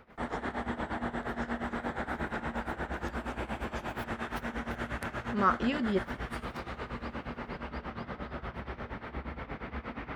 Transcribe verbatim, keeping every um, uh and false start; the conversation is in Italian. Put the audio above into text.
Ma io direi